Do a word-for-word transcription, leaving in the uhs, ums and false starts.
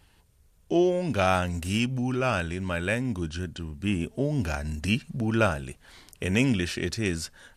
Ungangibulali. In my language it would be ungandibulali. In English it is